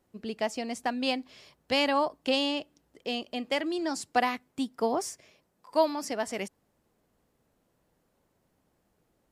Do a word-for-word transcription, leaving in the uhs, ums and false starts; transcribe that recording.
implicaciones también, pero que en, en términos prácticos, ¿cómo se va a hacer esto?